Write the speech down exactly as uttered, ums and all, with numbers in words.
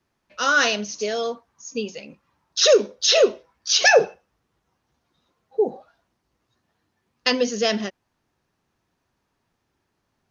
I am still sneezing. Choo, choo, choo. Whew. And Missus M has